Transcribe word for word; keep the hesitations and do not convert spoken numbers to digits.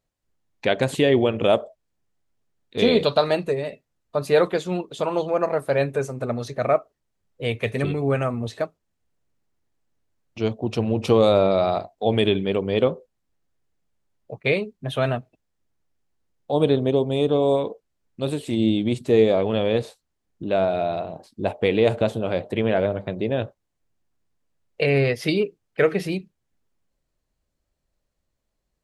Que acá sí hay buen rap. Sí, eh, totalmente, ¿eh? Considero que es un- son unos buenos referentes ante la música rap, eh, que tienen muy sí. buena música. Yo escucho mucho a Homer el Mero Mero. Ok, me suena. Homer el Mero Mero, no sé si viste alguna vez las, las peleas que hacen los streamers acá en Argentina. Eh, sí, creo que sí.